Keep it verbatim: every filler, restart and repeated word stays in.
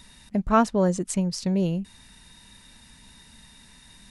Impossible as it seems to me.